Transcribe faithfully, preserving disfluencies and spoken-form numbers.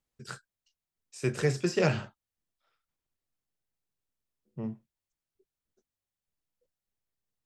C'est tr- c'est très spécial. Hmm.